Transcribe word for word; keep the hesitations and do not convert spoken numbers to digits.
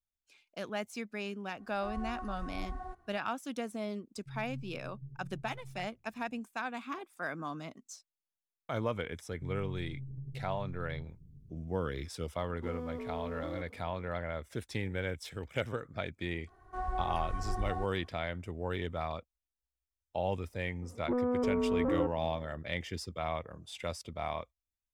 It lets your brain let go in that moment, but it also doesn't deprive you of the benefit of having thought ahead for a moment. I love it. It's like literally calendaring worry. So if I were to go to my calendar, I'm going to calendar, I'm going to have fifteen minutes or whatever it might be. Uh, this is my worry time to worry about all the things that could potentially go wrong, or I'm anxious about, or I'm stressed about.